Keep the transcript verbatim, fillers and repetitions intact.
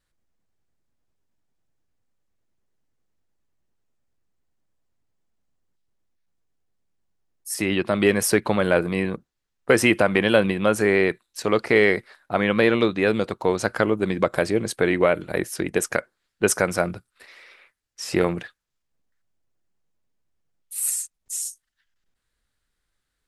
Sí, yo también estoy como en las mismas, pues sí, también en las mismas, eh, solo que a mí no me dieron los días, me tocó sacarlos de mis vacaciones, pero igual ahí estoy desca- descansando. Sí, hombre.